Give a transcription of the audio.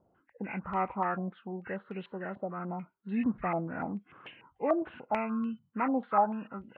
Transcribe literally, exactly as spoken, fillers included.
in ein paar Tagen zu Gäste des Begeistern nach Süden fahren werden. Und ähm, man muss sagen,